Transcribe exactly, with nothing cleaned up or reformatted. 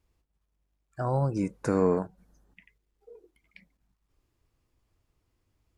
Oh gitu.